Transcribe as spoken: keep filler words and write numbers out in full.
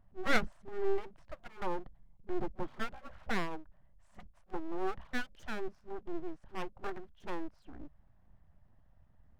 Thus, in the midst of the mud, and at the head of the fog, sits the Lord High Chancellor in his High Court of Chancery.